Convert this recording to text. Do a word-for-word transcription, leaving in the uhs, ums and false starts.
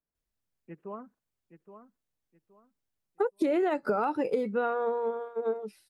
Et toi? Et toi? Et toi? Ok, d'accord. Et ben,